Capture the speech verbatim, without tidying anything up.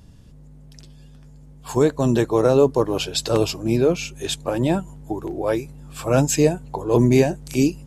Fue condecorado por los Estados Unidos, España, Uruguay, Francia, Colombia y